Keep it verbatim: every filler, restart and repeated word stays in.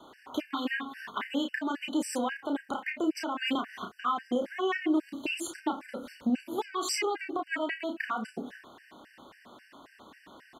అనేక మందికి సువార్తను ప్రకటించడమైన ఆ నిర్ణయాన్ని నువ్వు తీసుకున్నప్పుడు నువ్వు ఆశీర్వదింపబడమే కాదు,